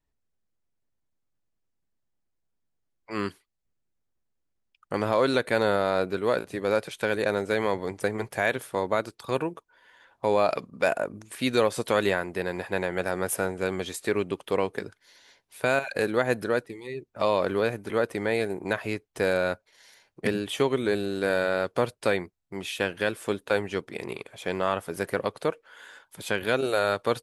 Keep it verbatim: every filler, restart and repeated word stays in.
امم انا هقول لك، انا دلوقتي بدات اشتغل ايه. انا زي ما زي ما انت عارف، هو بعد التخرج هو بقى في دراسات عليا عندنا ان احنا نعملها، مثلا زي الماجستير والدكتوراه وكده. فالواحد دلوقتي مايل اه الواحد دلوقتي مايل ناحيه آه، الشغل البارت تايم، مش شغال فول تايم جوب يعني، عشان اعرف اذاكر اكتر. فشغال بارت